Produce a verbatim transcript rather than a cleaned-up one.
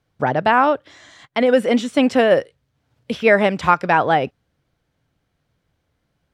read about. And it was interesting to hear him talk about like